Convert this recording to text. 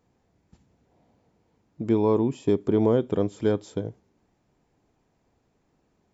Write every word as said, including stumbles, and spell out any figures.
белоруссия прямая трансляция